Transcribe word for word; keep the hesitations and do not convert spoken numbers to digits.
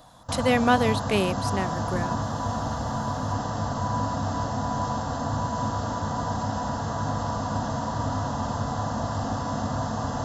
To their mothers babes never grow.